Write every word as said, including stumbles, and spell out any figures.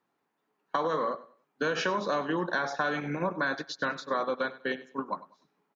However, their shows are viewed as having more magic stunts rather than painful ones.